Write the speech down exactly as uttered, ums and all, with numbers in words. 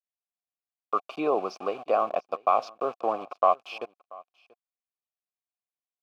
Her keel was laid down as the Bosphor thorny croft ship.